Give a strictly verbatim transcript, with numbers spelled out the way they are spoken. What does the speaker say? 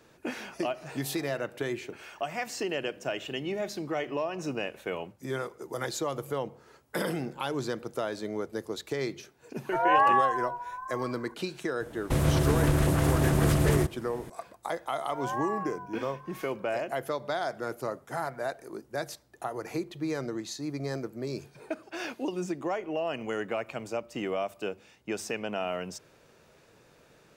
I, You've seen Adaptation. I have seen Adaptation, and you have some great lines in that film. You know, when I saw the film, I was empathizing with Nicolas Cage. Really? Right, you know, and when the McKee character destroyed Nicolas Cage, you know, I, I, I was wounded, you know. You felt bad? I, I felt bad, and I thought, God, that that's, I would hate to be on the receiving end of me. Well, there's a great line where a guy comes up to you after your seminar and